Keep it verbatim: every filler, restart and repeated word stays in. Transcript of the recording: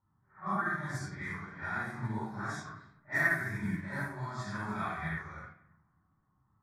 Robert has a neighborhood guide from Oak Westbrook. Everything you ever want to know about neighborhood.